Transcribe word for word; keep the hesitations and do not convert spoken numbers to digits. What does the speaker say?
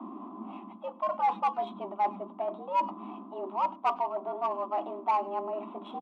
С тех пор прошло почти двадцать пять лет, и вот по поводу нового издания моих сочинений